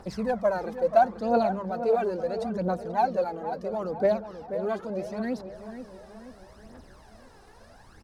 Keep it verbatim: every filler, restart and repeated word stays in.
Sirve para respetar todas las normativas del derecho internacional, de la normativa europea, en unas condiciones